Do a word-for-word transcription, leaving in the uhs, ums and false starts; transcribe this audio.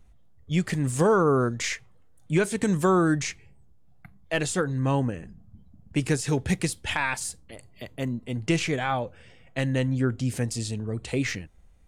you converge. You have to converge at a certain moment because he'll pick his pass and, and, and dish it out, and then your defense is in rotation.